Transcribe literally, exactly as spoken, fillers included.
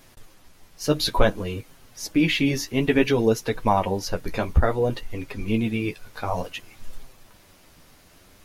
Subsequently, species individualistic models have become prevalent in community ecology.